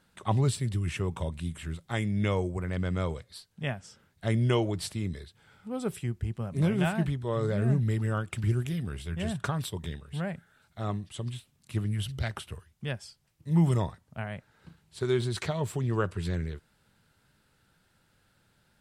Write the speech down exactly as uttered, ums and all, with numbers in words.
I'm listening to a show called Geeksters. I know what an M M O is. Yes. I know what Steam is. There's a few people that There's a few people that yeah. who maybe aren't computer gamers. They're yeah. just console gamers. Right. Um, so I'm just giving you some backstory. Yes. Moving on. All right. So there's this California representative.